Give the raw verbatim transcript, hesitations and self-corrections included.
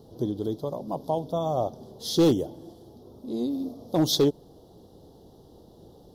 período eleitoral, uma pauta cheia. E não sei